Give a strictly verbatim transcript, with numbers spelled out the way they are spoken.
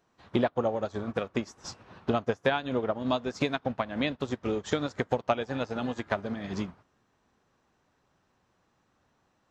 y la colaboración entre artistas. Durante este año logramos más de cien acompañamientos y producciones que fortalecen la escena musical de Medellín.